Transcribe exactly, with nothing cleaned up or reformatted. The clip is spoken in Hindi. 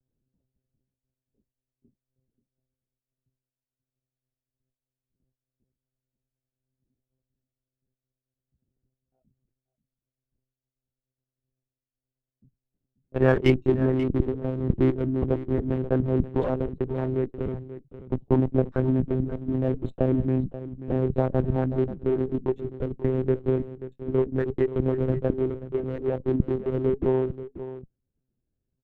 यार एक चीज़ मैंने करने लगी है, मेंटल हेल्थ को अलग से ध्यान देते हैं, उसको मतलब कहीं न कहीं अपनी लाइफ स्टाइल में ज़्यादा ध्यान देने की कोशिश करते हैं। जैसे लोग मेडिटेशन वगैरह करने लगते हैं या फिर